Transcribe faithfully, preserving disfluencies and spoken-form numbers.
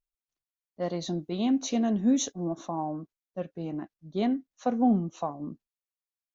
Der is in beam tsjin in hús oanfallen, der binne gjin ferwûnen fallen.